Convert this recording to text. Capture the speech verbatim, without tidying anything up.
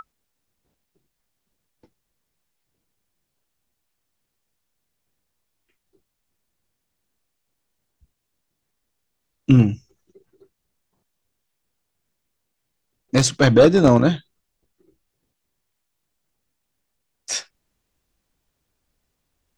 Hum. É Superbad não, né?